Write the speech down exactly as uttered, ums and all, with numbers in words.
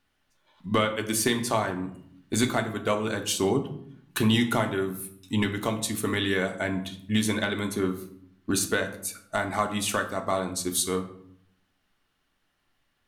But at the same time, is it kind of a double-edged sword? Can you kind of, you know, become too familiar and lose an element of respect? And how do you strike that balance, if so?